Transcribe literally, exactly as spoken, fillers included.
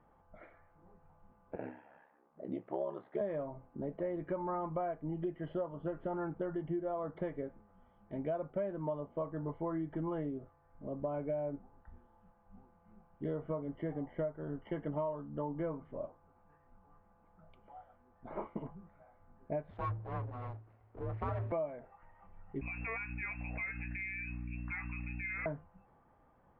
and you pull on the scale, and they tell you to come around back, and you get yourself a six hundred thirty-two dollar ticket, and gotta pay the motherfucker before you can leave. Well, by God, you're a fucking chicken chucker, chicken hauler, don't give a fuck. That's five. If